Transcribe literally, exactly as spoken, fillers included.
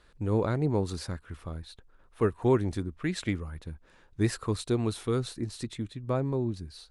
No animals are sacrificed, for according to the priestly writer, this custom was first instituted by Moses.